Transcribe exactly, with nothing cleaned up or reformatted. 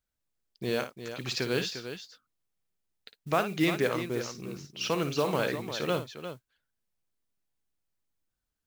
Ja, ja, gebe ich dir recht. Wann gehen wir am besten? Schon im Sommer eigentlich, oder?